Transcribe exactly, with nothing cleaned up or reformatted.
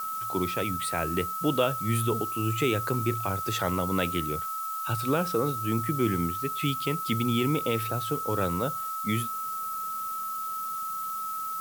kuruşa yükseldi. Bu da yüzde otuz üçe yakın bir artış anlamına geliyor. Hatırlarsanız dünkü bölümümüzde TÜİK'in iki bin yirmi enflasyon oranını yüzde